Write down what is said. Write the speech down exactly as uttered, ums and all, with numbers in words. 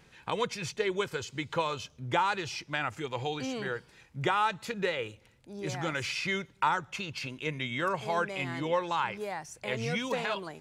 I want you to stay with us because God is, man, I feel the Holy mm. Spirit. God today yes. is going to shoot our teaching into your heart Amen. and your life. Yes, and as your you family.